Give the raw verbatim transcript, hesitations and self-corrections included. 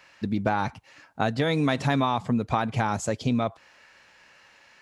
to be back. Uh, during my time off from the podcast, I came up